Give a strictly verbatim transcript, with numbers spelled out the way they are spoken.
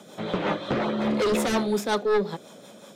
Elsa मूसा को